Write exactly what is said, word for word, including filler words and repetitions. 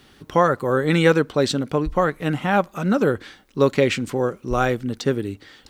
park or any other place in a public park and have another location for live nativity.